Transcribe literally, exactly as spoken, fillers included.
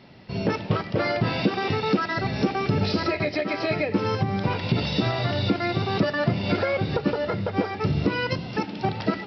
Shake it, shake it, shake it.